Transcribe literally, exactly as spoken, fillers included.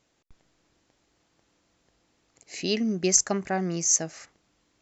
фильм без компромиссов